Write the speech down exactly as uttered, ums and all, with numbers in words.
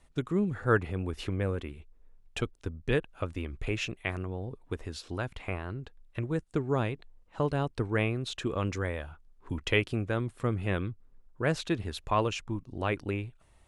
The groom heard him with humility, took the bit of the impatient animal with his left hand, and with the right held out the reins to Andrea, who, taking them from him, rested his polished boot lightly